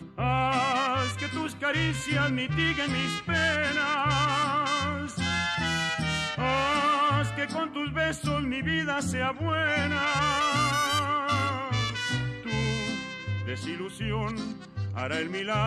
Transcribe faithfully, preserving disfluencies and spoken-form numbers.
Haz que tus caricias mitiguen mis penas, haz que con tus besos mi vida sea buena. Tu desilusión hará el milagro